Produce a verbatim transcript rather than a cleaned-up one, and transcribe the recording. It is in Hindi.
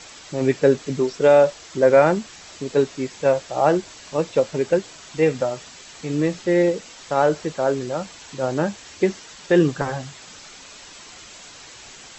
विकल्प दूसरा लगान, विकल्प तीसरा ताल और चौथा विकल्प देवदास। इनमें से ताल से ताल मिला गाना किस फिल्म का है?